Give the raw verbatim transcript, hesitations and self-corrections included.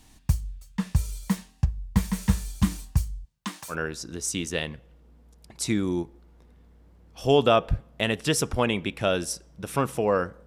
Corners this season to hold up, and it's disappointing because the front four